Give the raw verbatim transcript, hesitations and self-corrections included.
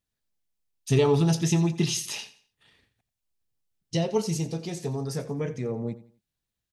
Seríamos una especie muy triste. Ya de por sí siento que este mundo se ha convertido muy